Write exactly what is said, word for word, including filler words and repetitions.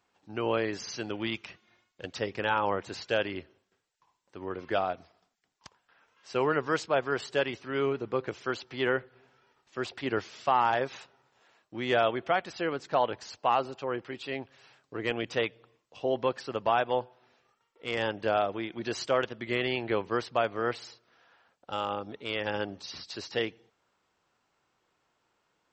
noise in the week and take an hour to study the Word of God. So we're in a verse-by-verse study through the book of First Peter, First Peter five. We uh, we practice here what's called expository preaching, where again we take whole books of the Bible and uh, we, we just start at the beginning and go verse by verse um, and just take